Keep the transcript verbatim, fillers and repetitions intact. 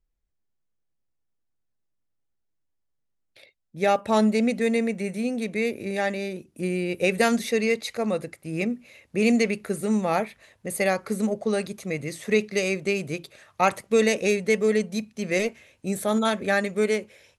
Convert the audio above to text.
Ya pandemi dönemi dediğin gibi e, yani e, evden dışarıya çıkamadık diyeyim. Benim de bir kızım var. Mesela kızım okula gitmedi. Sürekli evdeydik. Artık böyle evde böyle dip dibe insanlar yani böyle